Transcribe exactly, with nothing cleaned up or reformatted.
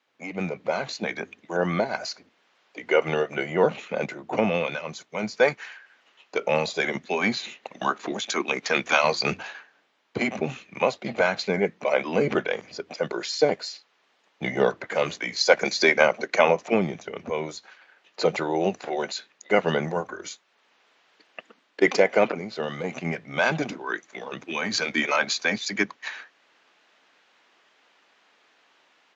Even the vaccinated wear a mask. The governor of New York, Andrew Cuomo, announced Wednesday that all state employees, a workforce totaling ten thousand people, must be vaccinated by Labor Day, September sixth. New York becomes the second state after California to impose such a rule for its government workers. Big tech companies are making it mandatory for employees in the United States to get